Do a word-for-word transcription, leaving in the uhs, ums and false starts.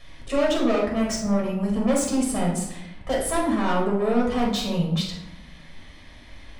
George awoke next morning with a misty sense that somehow the world had changed.